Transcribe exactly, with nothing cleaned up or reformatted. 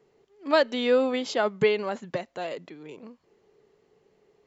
what do you wish your brain was better at doing